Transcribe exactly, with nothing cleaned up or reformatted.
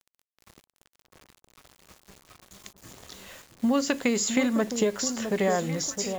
музыка из фильма текст реальность